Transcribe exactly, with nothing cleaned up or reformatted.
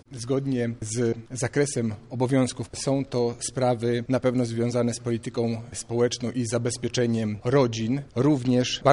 Zgodnie z zakresem obowiązków są to sprawy na pewno związane z polityką społeczną i zabezpieczeniem rodzin. Również